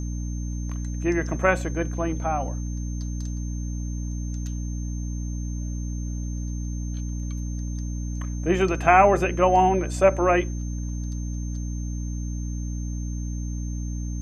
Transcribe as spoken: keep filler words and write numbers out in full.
Give your compressor good clean power. These are the towers that go on that separate